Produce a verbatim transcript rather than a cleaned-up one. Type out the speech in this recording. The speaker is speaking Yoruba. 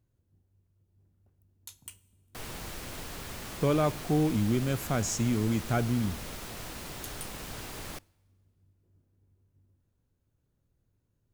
Tọ́lá kó ìwé mẹ́fà sí orí tábìlì.